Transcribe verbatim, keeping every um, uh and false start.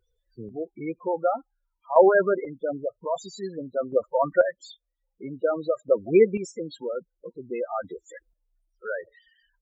तो वो एक होगा. However, in terms of processes, in terms of contracts, in terms of the way these things work, okay, they are different, right?